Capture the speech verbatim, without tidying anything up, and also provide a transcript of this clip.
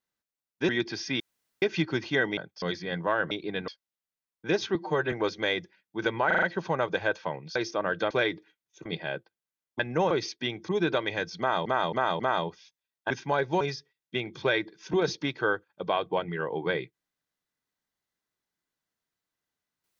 This for you to see if you could hear me in a noisy environment in a This recording was made with a microphone of the headphones placed on our dummy played through my head, and noise being through the dummy head's mouth, mouth, mouth, mouth, and with my voice being played through a speaker about one meter away.